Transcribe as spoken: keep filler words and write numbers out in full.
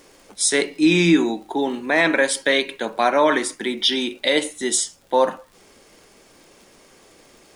Se iu kun memrespekto parolis pri ĝi, estis por